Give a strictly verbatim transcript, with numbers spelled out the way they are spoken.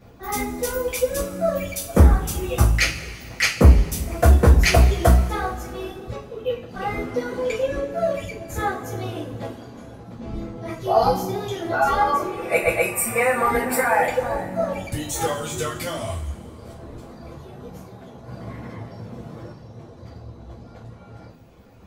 A T M on the track. BeatStars dot com.